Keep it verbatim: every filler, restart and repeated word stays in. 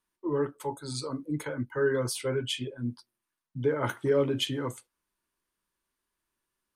work focuses on Inca imperial strategy and the archaeology of